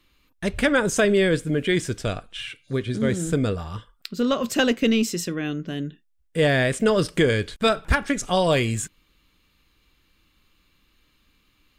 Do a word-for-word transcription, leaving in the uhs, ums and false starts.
It came out the same year as the Medusa Touch, which is very mm. similar. There's a lot of telekinesis around then. Yeah, it's not as good. But Patrick's eyes...